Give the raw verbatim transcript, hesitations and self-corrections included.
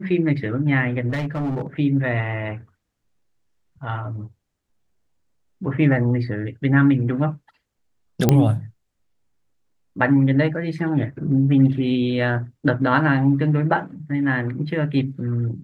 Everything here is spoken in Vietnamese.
Phim lịch sử nhà gần đây có một bộ phim về uh, bộ phim về lịch sử Việt Nam mình đúng không? Đúng rồi. Bạn gần đây có đi xem không nhỉ? Mình thì uh, đợt đó là tương đối bận nên là cũng chưa kịp um,